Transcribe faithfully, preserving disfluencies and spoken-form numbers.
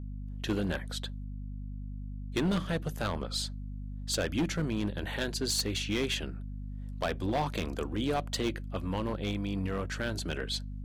to the next. In the hypothalamus, sibutramine enhances satiation by blocking the reuptake of monoamine neurotransmitters